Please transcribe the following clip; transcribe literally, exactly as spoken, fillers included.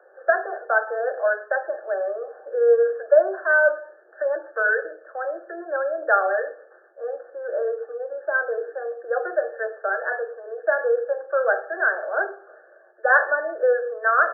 Second bucket, or second wing, is they have transferred twenty-three million dollars into a Community Foundation Field of Interest Fund at the Community Foundation for Western Iowa. That money is not